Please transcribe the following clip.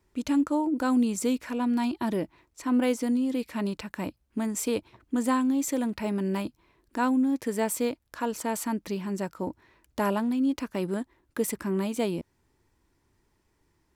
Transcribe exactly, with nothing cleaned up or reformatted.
बिथांखौ गावनि जै खालामनाय आरो साम्रायजोनि रैखानि थाखाय मोनसे मोजाङै सोलोंथाइ मोननाय, गावनो थोजासे खालसा सान्थ्रि हानजाखौ दालांनायनि थाखायबो गोसोखांनाय जायो।